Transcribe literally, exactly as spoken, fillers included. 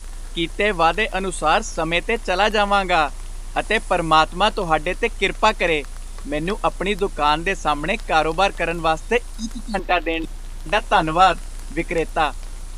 ਕੀਤੇ ਵਾਅਦੇ ਅਨੁਸਾਰ ਸਮੇਂ 'ਤੇ ਚਲਾ ਜਾਵਾਂਗਾ ਅਤੇ ਪਰਮਾਤਮਾ ਤੁਹਾਡੇ 'ਤੇ ਕਿਰਪਾ ਕਰੇ ਮੈਨੂੰ ਆਪਣੀ ਦੁਕਾਨ ਦੇ ਸਾਹਮਣੇ ਕਾਰੋਬਾਰ ਕਰਨ ਵਾਸਤੇ ਇੱਕ ਘੰਟਾ ਦੇਣ ਦਾ ਧੰਨਵਾਦ। ਵਿਕਰੇਤਾ